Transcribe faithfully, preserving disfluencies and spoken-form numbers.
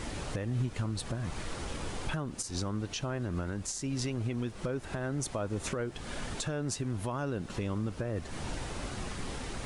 Then he comes back, pounces on the Chinaman, and seizing him with both hands by the throat, turns him violently on the bed.